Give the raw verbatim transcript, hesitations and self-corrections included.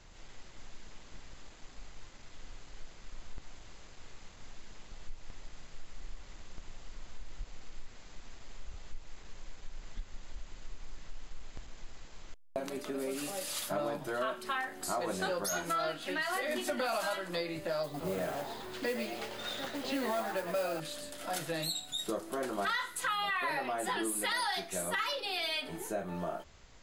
two eighty. I went through it. Tires. I went through it. It's about one hundred eighty thousand. Yeah. Maybe two hundred at most, I think. So a friend of mine, a friend of mine moved to Mexico in seven months.